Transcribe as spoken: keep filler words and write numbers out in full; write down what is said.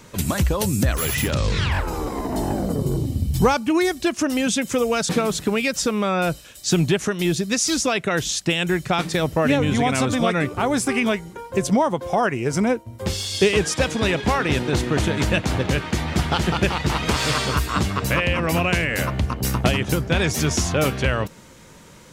Mike O'Mara Show. Rob, do we have different music for the West Coast? Can we get some uh, some different music? This is like our standard cocktail party yeah, music. You want and something I was wondering, like? I was thinking like it's more of a party, isn't it? It's definitely a party at this percent. Hey, everybody! How you doing? That is just so terrible.